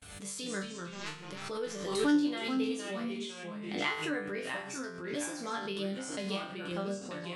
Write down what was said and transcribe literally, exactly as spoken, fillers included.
The steamer, the close of the twenty-nine days voyage, and after a brief rest, Missus Mott began again her public work.